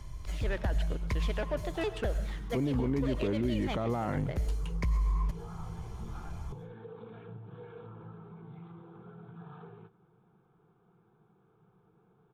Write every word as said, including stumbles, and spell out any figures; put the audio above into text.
হিসেবে কাজ করছি, সেটা করতে চাইছো? উনি বলে যে কইলো যে কালার